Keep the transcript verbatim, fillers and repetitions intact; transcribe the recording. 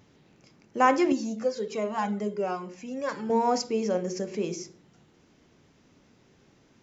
Larger vehicles will travel underground, freeing up more space on the surface.